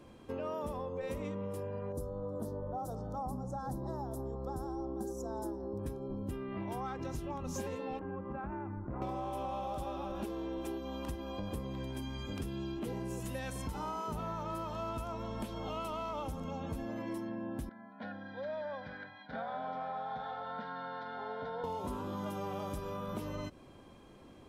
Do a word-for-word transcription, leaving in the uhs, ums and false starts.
No, babe, not as long as I have you by my side. Oh, I just want to say one more time, Lord, bless all, oh, Lord, oh,